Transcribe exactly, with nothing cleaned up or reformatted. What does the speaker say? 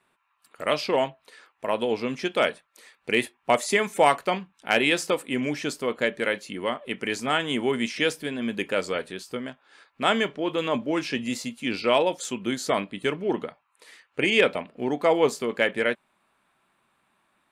Хорошо. Продолжим читать. По всем фактам арестов имущества кооператива и признания его вещественными доказательствами нами подано больше десяти жалоб в суды Санкт-Петербурга. При этом у руководства кооператива